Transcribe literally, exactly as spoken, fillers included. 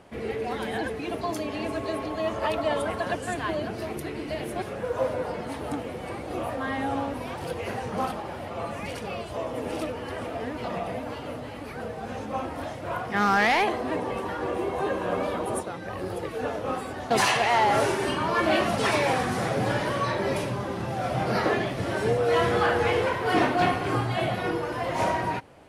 This beautiful lady with this list, I know, it's such a privilege. Smile. Alright. So bread.